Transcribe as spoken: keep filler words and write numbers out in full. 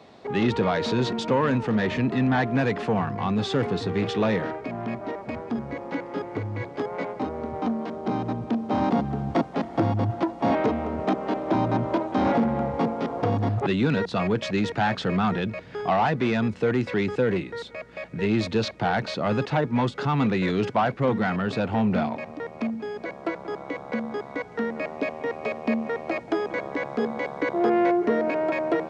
These devices store information in magnetic form on the surface of each layer. The units on which these packs are mounted are I B M thirty-three thirties. These disk packs are the type most commonly used by programmers at Holmdel.